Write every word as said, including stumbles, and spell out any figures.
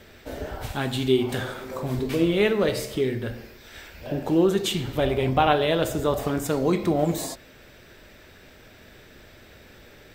A direita com o do banheiro, a esquerda com o closet, vai ligar em paralelo. Essas alto-falantes são oito ohms.